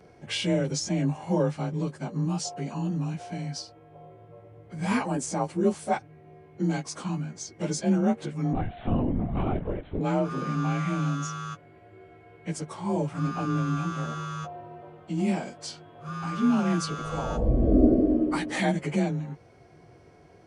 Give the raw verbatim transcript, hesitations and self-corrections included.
share the same horrified look that must be on my face. That went south real fast, Max comments, but is interrupted when my phone vibrates loudly in my hands. It's a call from an unknown number. Yet, I do not answer the call. I panic again.